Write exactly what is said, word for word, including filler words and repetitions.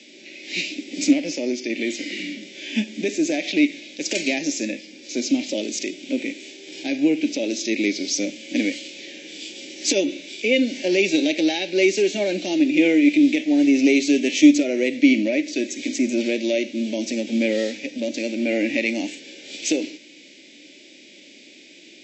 It's not a solid state laser. This is actually, it's got gases in it, so it's not solid state. Okay. I've worked with solid state lasers, so anyway. So in a laser, like a lab laser, it's not uncommon. Here you can get one of these lasers that shoots out a red beam, right? So it's, you can see the red light and bouncing out the mirror, bouncing out the mirror and heading off. So